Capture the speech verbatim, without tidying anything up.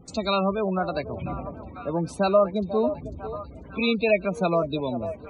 Colour হবে, ওন্নাটা দেখো, এবং সালোয়ার কিন্তু প্রিন্টের একটা সালোয়ার দিব আমরা।